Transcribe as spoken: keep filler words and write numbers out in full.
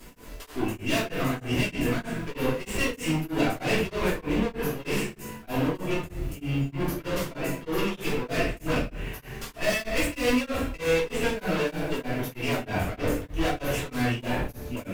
ya te lo imaginé y demás, pero ese sin duda, para él yo recomiendo que lo des a lo mejor incluso para todos los que lo traen. Bueno, este año, eh, esta es la novedad de la que os quería hablar, ¿vale? La personalidad.